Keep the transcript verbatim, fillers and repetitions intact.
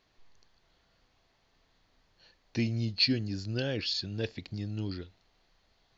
ты ниче не знаешься нафиг не нужен